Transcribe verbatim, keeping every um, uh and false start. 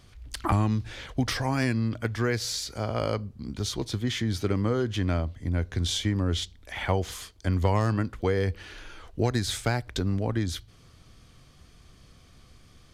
Um, we'll try and address uh, the sorts of issues that emerge in a in a consumerist health environment where what is fact and what is